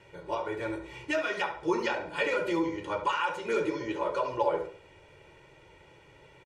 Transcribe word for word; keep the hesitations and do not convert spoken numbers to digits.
話俾你聽啦，因為日本人喺呢個釣魚台霸佔呢個釣魚台咁耐。